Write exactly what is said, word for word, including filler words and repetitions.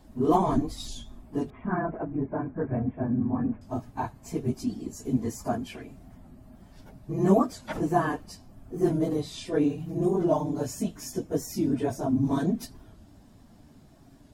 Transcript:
launched the Child Abuse and Prevention Month of activities in this country. Note that the ministry no longer seeks to pursue just a month